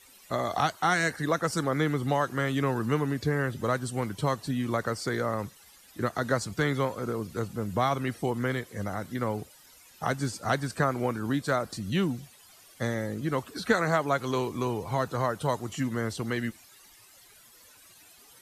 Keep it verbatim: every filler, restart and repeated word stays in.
Uh, I, I actually, like I said, my name is Mark, man. You don't remember me, Terrence, but I just wanted to talk to you. Like I say, um, you know, I got some things on that was, that's been bothering me for a minute, and I, you know, I just, I just kind of wanted to reach out to you, and you know, just kind of have like a little, little heart-to-heart talk with you, man. So maybe.